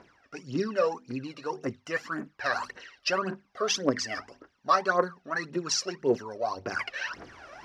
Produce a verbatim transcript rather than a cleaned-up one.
but you know you need to go a different path. Gentlemen, personal example. My daughter wanted to do a sleepover a while back.